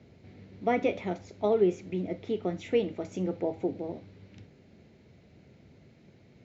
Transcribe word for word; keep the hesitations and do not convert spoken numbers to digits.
Budget has always been a key constraint for Singapore football